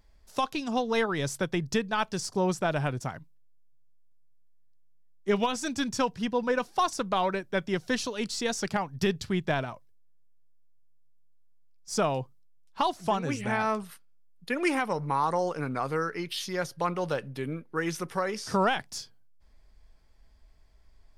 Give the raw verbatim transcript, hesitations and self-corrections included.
fucking hilarious that they did not disclose that ahead of time. It wasn't until people made a fuss about it that the official H C S account did tweet that out. So, how fun didn't is we that? Have, didn't we have a model in another H C S bundle that didn't raise the price? Correct.